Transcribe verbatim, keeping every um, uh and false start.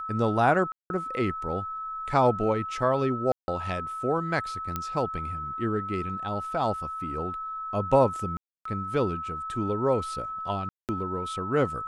In the latter part of April, cowboy Charlie Wall had four Mexicans helping him irrigate an alfalfa field above the Mexican village of Tularosa on Tularosa River.